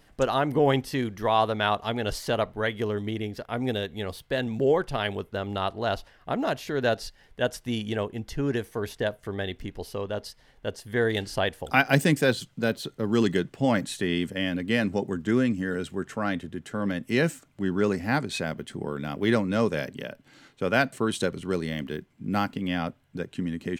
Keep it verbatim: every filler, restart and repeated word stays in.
but I'm going to draw them out. I'm going to set up regular meetings. I'm going to, you know, spend more time with them, not less. I'm not sure that's that's the, you know, intuitive first step for many people. So that's that's very insightful. I, I think that's that's a really good point, Steve. And again, what we're doing here is we're trying to determine if we really have a saboteur or not. We don't know that yet. So that first step is really aimed at knocking out that communication